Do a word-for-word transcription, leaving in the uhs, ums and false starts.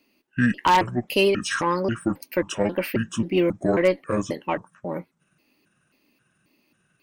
He advocated strongly for photography to be regarded as an art form.